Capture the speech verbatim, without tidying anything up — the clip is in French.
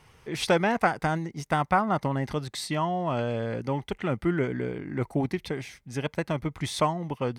Justement, t'en, t'en, t'en parles dans ton introduction, euh, donc tout un peu le, le, le côté, je dirais peut-être un peu plus sombre